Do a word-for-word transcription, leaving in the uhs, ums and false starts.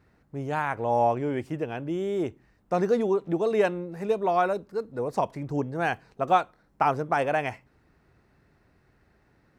ไม่ยากหรอกยูอย่าคิดอย่างนั้นดิตอนนี้ก็อยู่อยู่ก็เรียนให้เรียบร้อยแล้วก็เดี๋ยวว่าสอบชิงทุนใช่ไหมแล้วก็ตามฉันไปก็ได้ไง